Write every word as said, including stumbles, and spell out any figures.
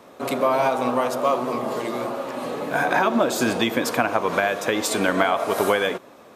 Keep our eyes on the right spot, we're going to be pretty good. How much does defense kind of have a bad taste in their mouth with the way they